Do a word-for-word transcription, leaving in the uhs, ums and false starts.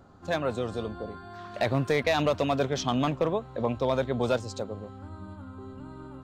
তাই আমরা জোর জুলুম করি। এখন থেকে আমরা তোমাদেরকে সম্মান করব এবং তোমাদেরকে বোঝার চেষ্টা করব।